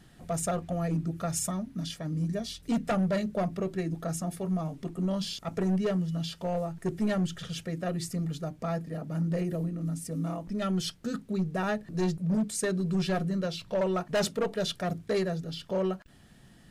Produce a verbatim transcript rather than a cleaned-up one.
passar com a educação nas famílias e também com a própria educação formal, porque nós aprendíamos na escola que tínhamos que respeitar os símbolos da pátria, a bandeira, o hino nacional, tínhamos que cuidar desde muito cedo do jardim da escola, das próprias carteiras da escola.